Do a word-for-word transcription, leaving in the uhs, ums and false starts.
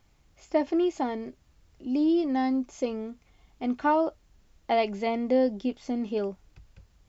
Stefanie Sun Li Nanxing and Carl Alexander Gibson Hill